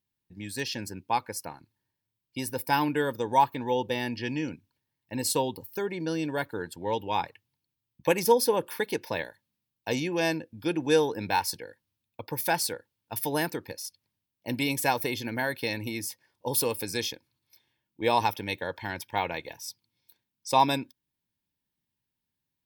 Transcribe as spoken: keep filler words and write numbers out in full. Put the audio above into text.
musicians in Pakistan. He is the founder of the rock and roll band Junoon and has sold thirty million records worldwide. But he's also a cricket player, a U N Goodwill ambassador, a professor, a philanthropist, and being South Asian American, he's also a physician. We all have to make our parents proud, I guess. Salman,